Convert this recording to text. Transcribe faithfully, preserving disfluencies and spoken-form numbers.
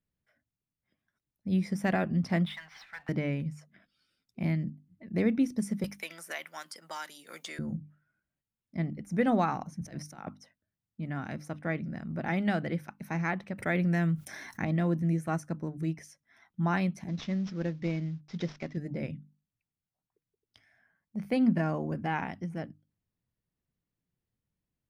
I used to set out intentions for the days, and there would be specific things that I'd want to embody or do. And it's been a while since I've stopped. You know, I've stopped writing them, but I know that if if I had kept writing them, I know within these last couple of weeks, my intentions would have been to just get through the day. The thing though with that is that